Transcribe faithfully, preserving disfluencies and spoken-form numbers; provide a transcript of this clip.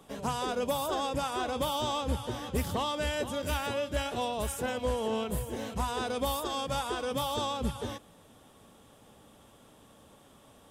ارباب ارباب ای خامت قلب آسمون ارباب ارباب